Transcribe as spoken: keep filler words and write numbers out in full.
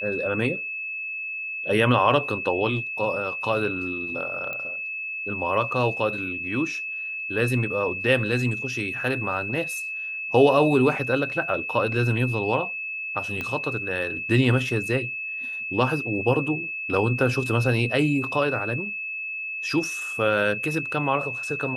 الإعلامية. أيام العرب كان طوال قا- قائد ال- المعركة وقائد الجيوش لازم يبقى قدام، لازم يخش يحارب مع الناس. هو أول واحد قال لك لا، القائد لازم يفضل ورا عشان يخطط إن الدنيا ماشية إزاي. لاحظ، وبرضو لو أنت شفت مثلا إيه أي قائد عالمي، شوف آه، كسب كام معركة وخسر كام